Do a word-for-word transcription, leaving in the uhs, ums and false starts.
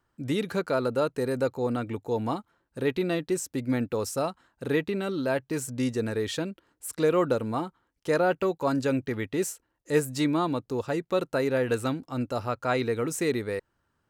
ದೀರ್ಘಕಾಲದ ತೆರೆದ ಕೋನ glaucoma, retinitis pigmentosa, retinal lattice degeneration, ಸ್ಕ್ಲೆರೋಡರ್ಮಾ, ಕೆರಾಟೊ conjunctivitis, eczema ಮತ್ತು ಹೈಪರ್ ಥೈರಾಯ್ಡಿಸಮ್ ಅಂತಹ ಕಾಯಿಲೆಗಳು ಸೇರಿವೆ.